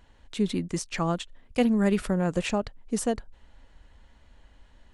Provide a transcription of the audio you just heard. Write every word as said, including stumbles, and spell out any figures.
Duty discharged. Getting ready for another shot, he said.